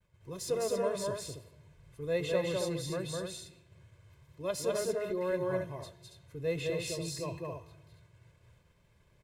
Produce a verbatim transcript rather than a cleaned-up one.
Blessed are the merciful, for they shall receive mercy. Blessed are the pure in heart, for they shall see God.